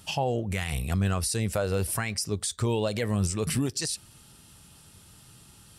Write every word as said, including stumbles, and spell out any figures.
whole gang. I mean, I've seen photos. Frank's looks cool. Like everyone's looks just